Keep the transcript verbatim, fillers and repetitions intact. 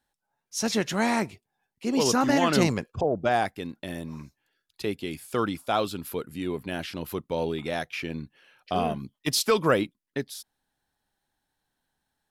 Such a drag. Give me well, some if you entertainment. Want to pull back and, and take a thirty thousand foot view of National Football League action. Sure. Um, it's still great. It's